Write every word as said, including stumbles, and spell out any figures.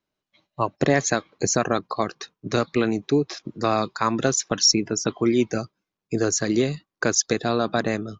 El préssec és el record de plenitud de cambres farcides de collita i de celler que espera la verema.